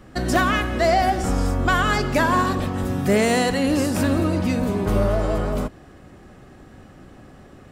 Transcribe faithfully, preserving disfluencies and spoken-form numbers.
Darkness, my God, that is who you are.